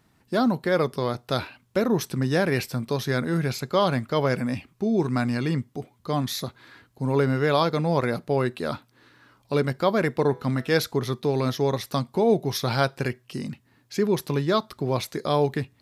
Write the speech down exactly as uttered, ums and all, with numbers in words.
Jaanu kertoo, että perustimme järjestön tosiaan yhdessä kahden kaverini Puurman ja Limppu kanssa, kun olimme vielä aika nuoria poikia. Olimme kaveriporukkamme keskuudessa tuolloin suorastaan koukussa hätrikkiin. Sivusto oli jatkuvasti auki